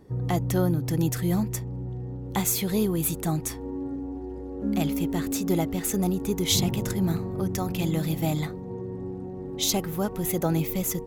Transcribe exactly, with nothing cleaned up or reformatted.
Atone ou tonitruante, assurée ou hésitante. Elle fait partie de la personnalité de chaque être humain autant qu'elle le révèle. Chaque voix possède en effet ce